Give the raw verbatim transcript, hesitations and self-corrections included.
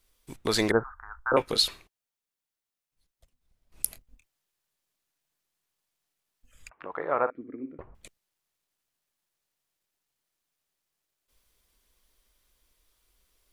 los ingresos que yo espero, pues ok, ahora tu pregunta.